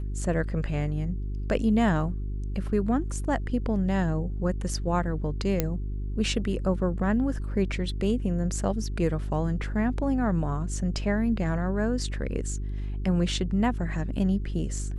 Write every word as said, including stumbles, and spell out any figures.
said her companion. "But you know, if we once let people know what this water will do, we should be overrun with creatures bathing themselves beautiful and trampling our moss and tearing down our rose trees, and we should never have any peace."